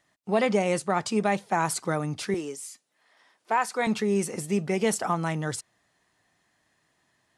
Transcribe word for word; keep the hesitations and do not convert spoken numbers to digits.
What a Day is brought to you by Fast Growing Trees. Fast Growing Trees is the biggest online nursery